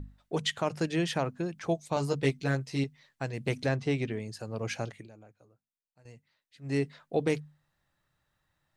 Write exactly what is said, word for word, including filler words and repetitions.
o çıkartacağı şarkı çok fazla beklenti hani beklentiye giriyor insanlar o şarkıyla alakalı. Hani şimdi o